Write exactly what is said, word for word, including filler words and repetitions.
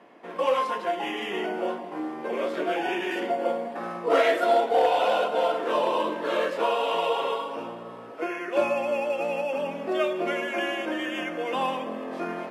我要闪闪荧光，我要闪闪荧光，为祖国光荣的唱。